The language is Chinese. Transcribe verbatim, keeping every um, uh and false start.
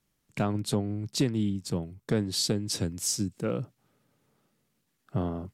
当中建立一种更深层次的呃